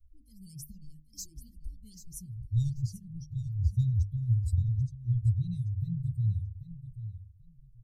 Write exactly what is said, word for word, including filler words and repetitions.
de la historia es un relato de la visión. La casera busca ofrecer todos los días lo que tiene auténtico.